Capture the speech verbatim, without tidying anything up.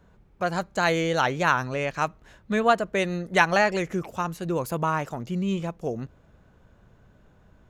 ประทับใจหลายอย่างเลยครับไม่ว่าจะเป็นอย่างแรกเลยคือความสะดวกสบายของที่นี่ครับผม